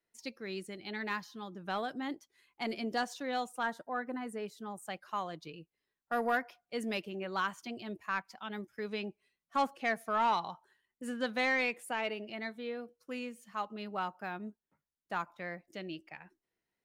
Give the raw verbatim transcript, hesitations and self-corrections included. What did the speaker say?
degrees in international development and industrial slash organizational psychology. Her work is making a lasting impact on improving healthcare for all. This is a very exciting interview. Please help me welcome Doctor Danica.